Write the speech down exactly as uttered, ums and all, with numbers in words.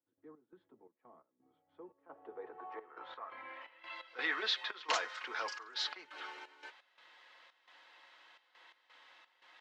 Irresistible charms so captivated the jailer's son that he risked his life to help her escape.